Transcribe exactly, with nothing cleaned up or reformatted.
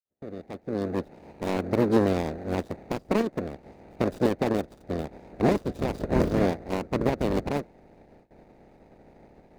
какими-нибудь э, другими, значит, постройками, в том числе коммерческими, мы сейчас уже э, подготовили проект.